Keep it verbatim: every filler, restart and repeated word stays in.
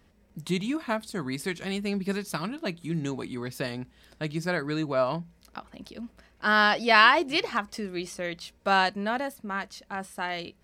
Did you have to research anything? Because it sounded like you knew what you were saying. Like, you said it really well. Oh, thank you. Uh, yeah, I did have to research, but not as much as I